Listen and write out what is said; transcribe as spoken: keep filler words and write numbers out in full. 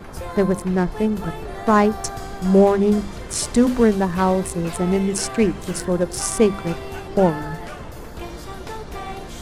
There was nothing but fright, mourning, stupor in the houses, and in the streets a sort of sacred horror.